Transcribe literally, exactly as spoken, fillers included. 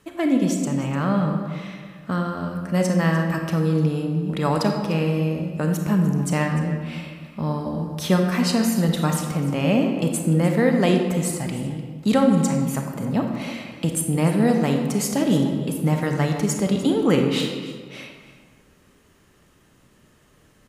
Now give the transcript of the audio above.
많이 계시잖아요. 어, 그나저나 박경일님, 우리 어저께 연습한 문장 어, 기억하셨으면 좋았을 텐데 It's never late to study. 이런 문장이 있었거든요. It's never late to study. It's never late to study English.